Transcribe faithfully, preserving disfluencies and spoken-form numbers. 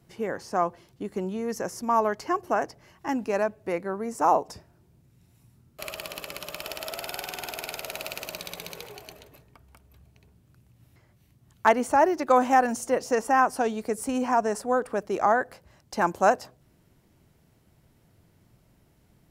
here. So you can use a smaller template and get a bigger result. I decided to go ahead and stitch this out so you could see how this worked with the ARC template.